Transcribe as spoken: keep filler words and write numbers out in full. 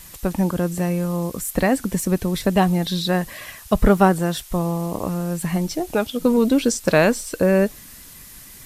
pewnego rodzaju stres, gdy sobie to uświadamiasz, że oprowadzasz po zachęcie? Na początku był duży stres.